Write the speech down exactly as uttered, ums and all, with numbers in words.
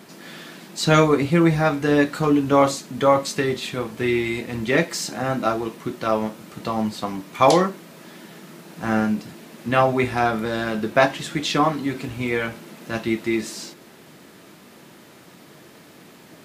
So here we have the cold and dark, dark stage of the N G X, and I will put down put on some power. And now we have uh, the battery switch on. You can hear that it is